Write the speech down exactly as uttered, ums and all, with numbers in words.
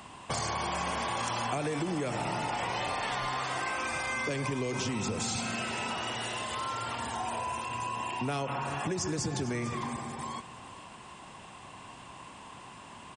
Hallelujah. Thank you, Lord Jesus. Now, please listen to me.